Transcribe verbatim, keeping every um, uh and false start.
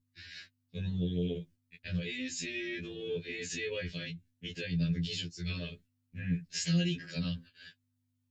その、あの衛星の、衛星 Wi-Fi みたいな技術が、うん、スターリンクかな。